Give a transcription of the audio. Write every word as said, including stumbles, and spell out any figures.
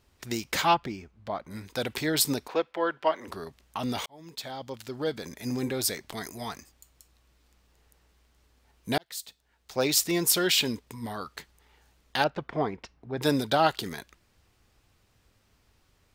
the Copy button that appears in the Clipboard button group on the Home tab of the ribbon in Windows eight point one. Next, place the insertion mark at the point within the document.